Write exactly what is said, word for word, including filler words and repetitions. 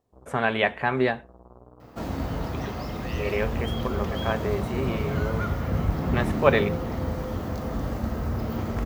Personalidad cambia. Y creo que es por lo que acabas de decir. No es por el